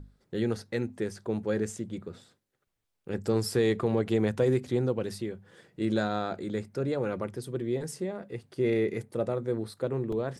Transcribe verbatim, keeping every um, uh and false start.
y hay unos entes con poderes psíquicos. Entonces, como que me estáis describiendo parecido. Y la, y la historia, bueno, aparte de supervivencia, es que es tratar de buscar un lugar